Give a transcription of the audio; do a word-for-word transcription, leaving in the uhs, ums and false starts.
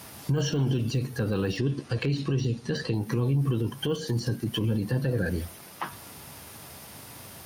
No són d'objecte de l'ajut aquells projectes que incloguin productors sense titularitat agrària.